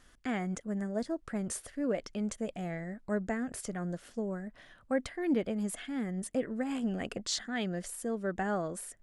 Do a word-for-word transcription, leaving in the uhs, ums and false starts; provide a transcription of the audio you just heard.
And when the little prince threw it into the air, or bounced it on the floor, or turned it in his hands, it rang like a chime of silver bells.